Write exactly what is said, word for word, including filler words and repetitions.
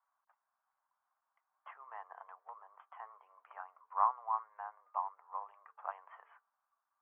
Two men and a woman standing behind brown one man band rolling appliances.